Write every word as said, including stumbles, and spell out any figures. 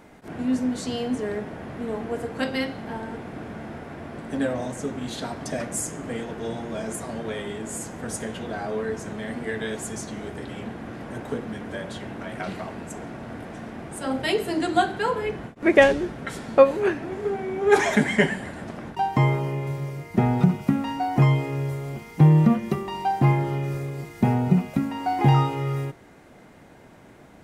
using machines or, you know, with equipment. Uh, and there will also be shop techs available, as always, for scheduled hours, and they're here to assist you with any equipment that you might have problems with. So thanks and good luck building! Again. Oh.